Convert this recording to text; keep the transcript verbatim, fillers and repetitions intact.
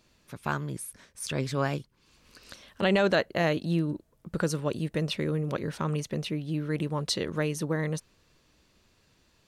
for families straight away. And I know that uh, you, because of what you've been through and what your family's been through, you really want to raise awareness.